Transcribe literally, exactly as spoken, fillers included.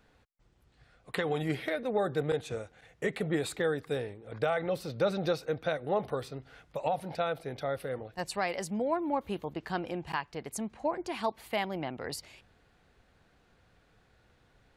Okay, when you hear the word dementia, it can be a scary thing. A diagnosis doesn't just impact one person, but oftentimes the entire family. That's right. As more and more people become impacted, it's important to help family members